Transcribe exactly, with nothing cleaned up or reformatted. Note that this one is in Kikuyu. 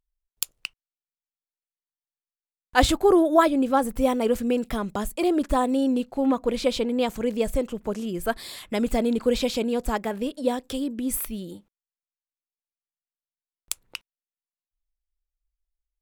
Ashukuru wa University ya Nairobi Main Campus ire mitanini kuma kuri ceceni ya borithi ya Central Police na mitanini kuri ceceni ya Tangathi ya K B C.